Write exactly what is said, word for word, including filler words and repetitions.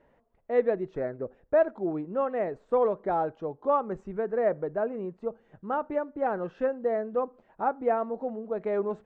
e via dicendo. Per cui non è solo calcio come si vedrebbe dall'inizio, ma pian piano scendendo abbiamo comunque che è uno